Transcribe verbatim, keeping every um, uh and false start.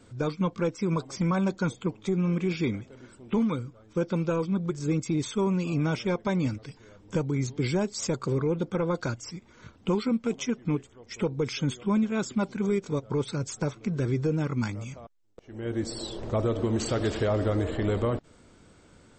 должно пройти в максимально конструктивном режиме. Думаю, в этом должны быть заинтересованы и наши оппоненты, дабы избежать всякого рода провокаций. Должен подчеркнуть, что большинство не рассматривает вопрос отставки Давида Нормании.